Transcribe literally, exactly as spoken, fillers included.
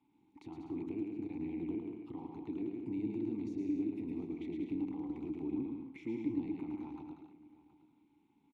ചാക്കുളികൾ, ഗ്രനേഡുകൾ, റോക്കറ്റുകൾ, നിയന്ത്രിത മിസൈലുകൾ എന്നിവ വിക്ഷേപിക്കുന്ന പ്രവർത്തികൾ പോലും ഷൂട്ടിംഗായി കണക്കാക്കാം.